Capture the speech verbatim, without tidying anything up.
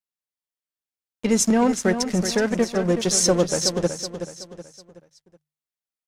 It is known for its conservative religious syllabus with a